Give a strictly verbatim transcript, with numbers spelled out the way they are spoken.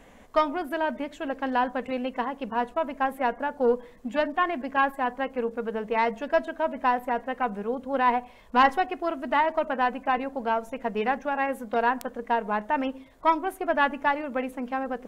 कांग्रेस जिला अध्यक्ष लखन लाल पटेल ने कहा कि भाजपा विकास यात्रा को जनता ने विकास यात्रा के रूप में बदल दिया है। जगह जगह विकास यात्रा का विरोध हो रहा है। भाजपा के पूर्व विधायक और पदाधिकारियों को गांव से खदेड़ा जा रहा है। इस दौरान पत्रकार वार्ता में कांग्रेस के पदाधिकारी और बड़ी संख्या में